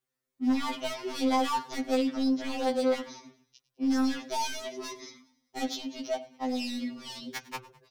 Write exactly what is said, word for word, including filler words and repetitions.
Morgan nella lotta per il controllo della Northern Pacific Railway.